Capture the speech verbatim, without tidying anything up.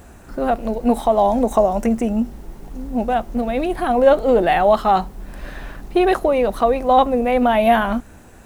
คือแบบหนูหนูขอร้องหนูขอร้องจริงๆหนูแบบหนูไม่มีทางเลือกอื่นแล้วอะค่ะพี่ไปคุยกับเขาอีกรอบนึงได้ไหมอะ